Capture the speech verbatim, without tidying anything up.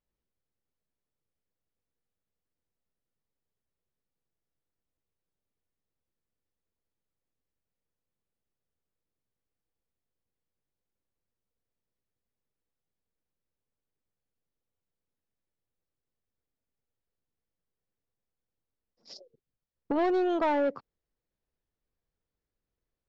부모님과의